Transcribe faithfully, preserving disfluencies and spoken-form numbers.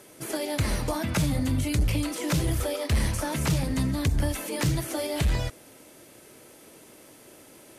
For you, walked in and dream came true. For you, soft skin and that perfume. For you.